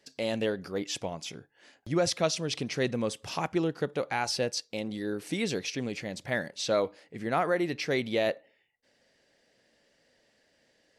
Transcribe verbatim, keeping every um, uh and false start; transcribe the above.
and they're a great sponsor. U S customers can trade the most popular crypto assets, and your fees are extremely transparent. So if you're not ready to trade yet,